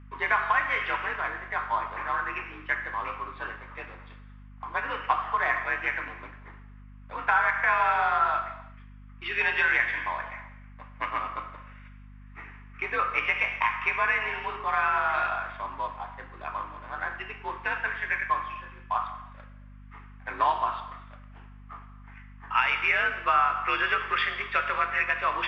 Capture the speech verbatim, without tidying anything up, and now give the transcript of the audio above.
যেটা হয় যে যখনই টয়লেটিটা হয় তখন আমরা দেখি তিন চারটে ভালো প্রডিউসার এফেক্টেড হচ্ছে, আমরা কিন্তু থপ করে একবারে গিয়ে একটা মুভমেন্ট করি এবং তার একটা কিছুদিনের জন্য রিয়াকশন পাওয়া যায়। কিন্তু এটাকে একেবারে নির্মূল করা সম্ভব আছে বলে আমার মনে হয় না। যদি করতে হয় তাহলে সেটাকে কনস্টিটিউশন পাস করতে হবে, একটা ল পাস করতে হবে। আইডিয়াস বা প্রযোজক প্রসেনজিৎ চট্টোপাধ্যায়ের কাছে অবশ্যই